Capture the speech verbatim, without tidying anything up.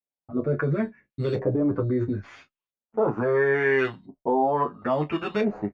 על הפרק הזה, ולקדם את הביזנס. זה all down to the basics.